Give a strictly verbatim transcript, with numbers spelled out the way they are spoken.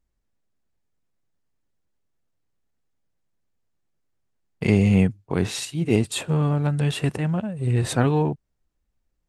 Eh, pues sí, de hecho, hablando de ese tema, es algo